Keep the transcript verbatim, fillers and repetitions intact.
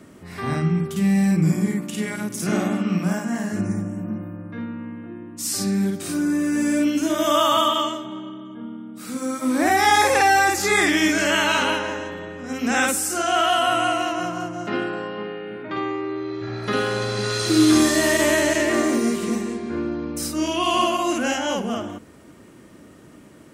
함께 느꼈던 많은 슬픔도 후회하지 않았어. 내게 돌아와.